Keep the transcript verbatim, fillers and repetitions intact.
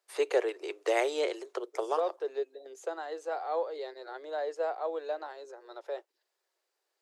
الفكر الإبداعية اللي أنت بتطلعها. بالظبط اللي الإنسان عايزها أو يعني العميل عايزها أو اللي أنا عايزها، ما أنا فاهم.